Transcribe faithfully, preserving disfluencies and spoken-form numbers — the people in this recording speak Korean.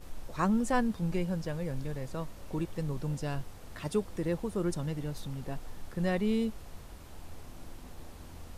광산 붕괴 현장을 연결해서 고립된 노동자 가족들의 호소를 전해드렸습니다. 그날이